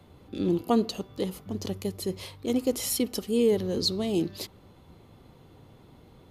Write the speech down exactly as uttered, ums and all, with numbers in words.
من قنت تحطيه في قنت راه كت يعني كتحسي بتغيير زوين.